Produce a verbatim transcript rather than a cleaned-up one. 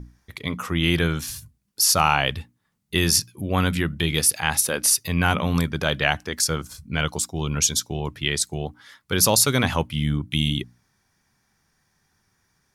and creative side is one of your biggest assets in not only the didactics of medical school or nursing school or P A school, but it's also going to help you be